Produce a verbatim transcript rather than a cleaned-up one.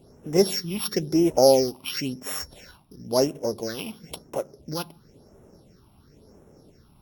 This used to be all sheets white or gray, but what